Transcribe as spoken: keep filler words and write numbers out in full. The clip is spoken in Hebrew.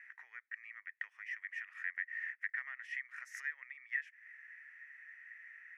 קורה פנימה בתוך היישובים שלכם, ו- וכמה אנשים חסרי אונים יש.